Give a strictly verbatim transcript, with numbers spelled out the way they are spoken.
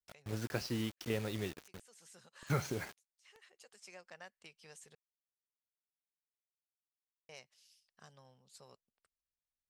難しい系のイメージですね。そうそうそう。そうですね。ちょっと違うかなっていう気はする。で、あの、そう、